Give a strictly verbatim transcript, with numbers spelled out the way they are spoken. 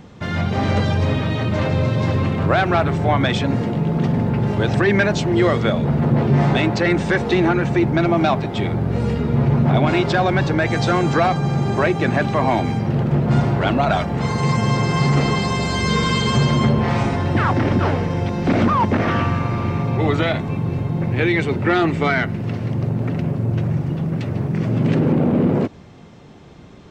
Ramrod at formation. We're three minutes from Ureville. Maintain fifteen hundred feet minimum altitude. I want each element to make its own drop, brake, and head for home. Ramrod out. What was that? Hitting us with ground fire.